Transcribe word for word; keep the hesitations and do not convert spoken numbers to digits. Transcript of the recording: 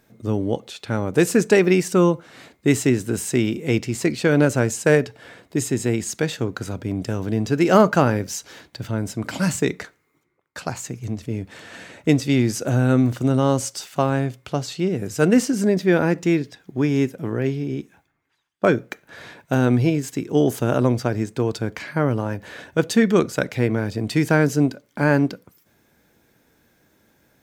The Watchtower. This is David Eastaugh. This is the C eighty-six show, and as I said, this is a special because I've been delving into the archives to find some classic, classic interview interviews um, from the last five plus years. And this is an interview I did with Ray Folk. Um, he's the author, alongside his daughter Caroline, of two books that came out in two thousand